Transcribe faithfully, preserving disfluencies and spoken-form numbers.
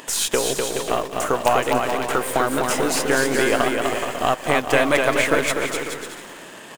still uh, providing performances during the uh, uh, pandemic. I'm sure it's